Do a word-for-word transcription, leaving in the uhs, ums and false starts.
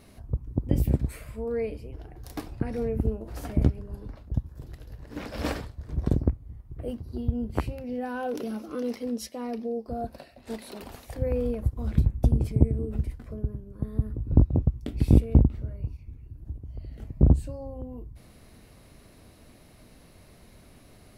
This was crazy. Like, I don't even know what to say anymore. Like, you can shoot it out. You have Anakin Skywalker, episode three, you have R two D two, just put them in there. Shit, like. So.